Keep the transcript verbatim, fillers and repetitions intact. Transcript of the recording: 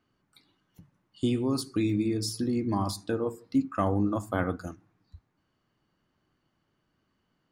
He was previously Master of the Crown of Aragon.